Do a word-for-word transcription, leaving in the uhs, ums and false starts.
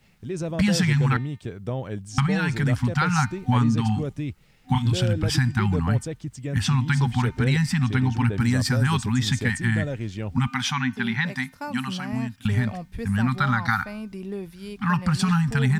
les avantages économiques dont elle dispose et leur capacité à les exploiter. Cuando se le presenta a uno, ¿eh? Eso lo tengo por experiencia y lo tengo por experiencia de otro. Dice que eh, una persona inteligente, yo no soy muy inteligente, me nota en la cara. Pero las personas inteligentes